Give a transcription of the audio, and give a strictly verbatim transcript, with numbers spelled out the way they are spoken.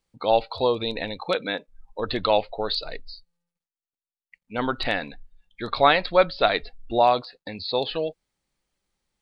golf clothing and equipment, or to golf course sites. Number ten. Your client's websites, blogs, and social